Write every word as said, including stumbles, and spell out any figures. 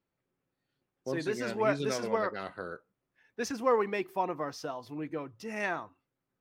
Once See, this again, is where this is where got hurt. This is where we make fun of ourselves when we go, damn,